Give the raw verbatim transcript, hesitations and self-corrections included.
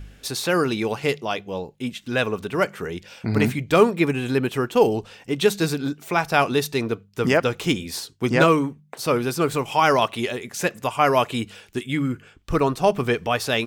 necessarily you'll hit like, well, each level of the directory. Mm-hmm. But if you don't give it a delimiter at all, it just does it flat out listing the, the, yep. the keys with yep. no, so there's no sort of hierarchy except the hierarchy that you put on top of it by saying